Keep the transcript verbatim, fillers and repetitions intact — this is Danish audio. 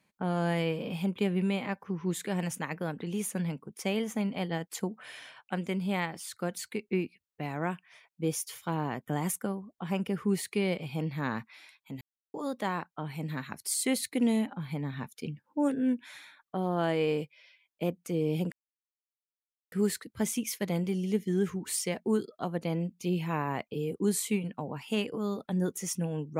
Og øh, han bliver ved med at kunne huske, og han har snakket om det lige siden han kunne tale sig en alder af to, om den her skotske ø Barra, vest fra Glasgow. Og han kan huske, at han har, han har boet der, og han har haft søskende, og han har haft en hund, og øh, at øh, han kan huske præcis, hvordan det lille hvide hus ser ud, og hvordan det har øh, udsyn over havet, og ned til sådan nogle